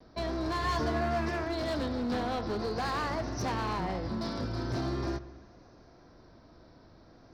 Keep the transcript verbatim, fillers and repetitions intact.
Another in another lifetime.